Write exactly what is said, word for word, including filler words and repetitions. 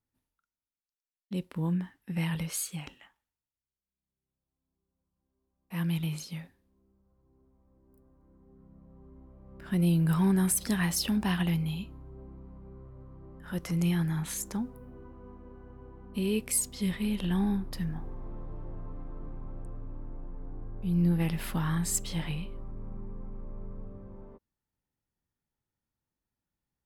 les paumes vers le ciel. Fermez les yeux. Prenez une grande inspiration par le nez. Retenez un instant et expirez lentement. Une nouvelle fois, inspirez.